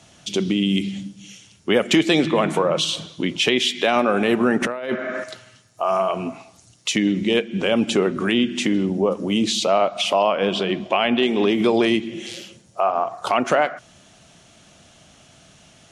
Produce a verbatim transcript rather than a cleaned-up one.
to be, we have two things going for us. We chase down our neighboring tribe um, to get them to agree to what we saw, saw as a binding legally uh, contract.